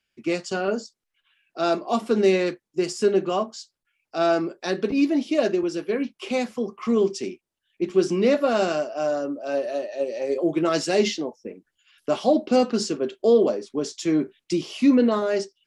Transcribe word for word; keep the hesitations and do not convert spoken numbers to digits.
ghettos. Um, often they're, they're synagogues. Um, and, but even here, there was a very careful cruelty. It was never um, an organizational thing. The whole purpose of it always was to dehumanize